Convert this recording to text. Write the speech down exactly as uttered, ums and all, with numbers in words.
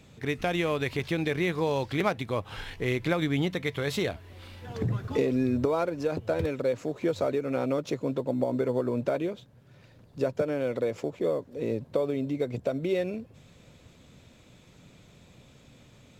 Secretario de Gestión de Riesgo Climático, eh, Claudio Viñeta, que esto decía. El DUAR ya está en el refugio, salieron anoche junto con bomberos voluntarios, ya están en el refugio, eh, todo indica que están bien.